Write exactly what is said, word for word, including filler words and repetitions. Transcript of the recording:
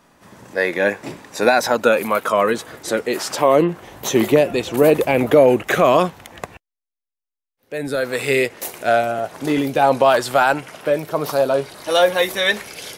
There you go. So that's how dirty my car is. So it's time to get this red and gold car. Ben's over here, uh, kneeling down by his van. Ben, come and say hello. Hello, how you doing?